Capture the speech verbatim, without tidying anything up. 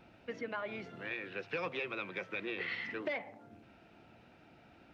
Monsieur Marius. Oui, j'espère bien, Madame Castanet. Ben,